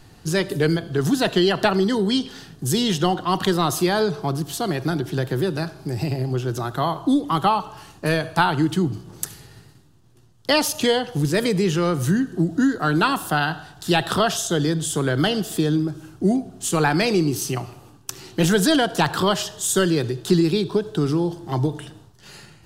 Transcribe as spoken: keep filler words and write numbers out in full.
de, de vous accueillir parmi nous, oui, dis-je donc en présentiel, on ne dit plus ça maintenant depuis la COVID, hein? Mais moi je le dis encore, ou encore euh, par YouTube. Est-ce que vous avez déjà vu ou eu un enfant qui accroche solide sur le même film ou sur la même émission? Mais je veux dire là, qui accroche solide, qui les réécoute toujours en boucle.